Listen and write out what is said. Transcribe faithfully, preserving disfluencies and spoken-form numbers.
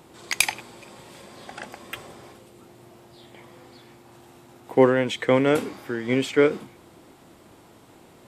Quarter inch cone nut for unistrut.